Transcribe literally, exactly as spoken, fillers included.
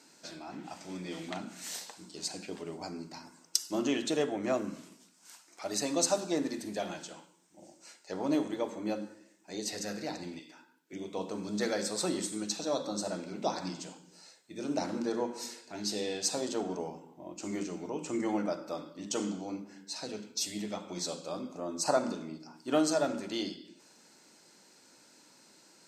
하지만 앞부분 내용만 함께 살펴보려고 합니다. 먼저 일 절에 보면 바리새인과 사두개인들이 등장하죠. 어, 대본에 우리가 보면 아, 이게 제자들이 아닙니다. 그리고 또 어떤 문제가 있어서 예수님을 찾아왔던 사람들도 아니죠. 이들은 나름대로 당시에 사회적으로, 어, 종교적으로 존경을 받던 일정 부분 사회적 지위를 갖고 있었던 그런 사람들입니다. 이런 사람들이